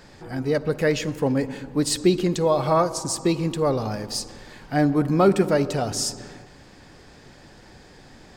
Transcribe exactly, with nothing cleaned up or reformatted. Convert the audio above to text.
and the application from it would speak into our hearts and speak into our lives and would motivate us